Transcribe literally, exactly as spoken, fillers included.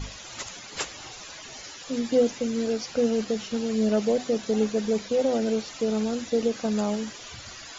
Сбер, ты мне расскажи, почему не работает или заблокирован русский роман телеканал?